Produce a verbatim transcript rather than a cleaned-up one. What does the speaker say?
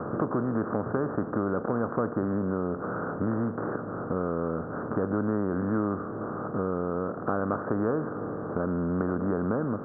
peu connu des Français, c'est que la première fois qu'il y a eu une musique euh, qui a donné lieu euh, à la Marseillaise, la mélodie elle-même,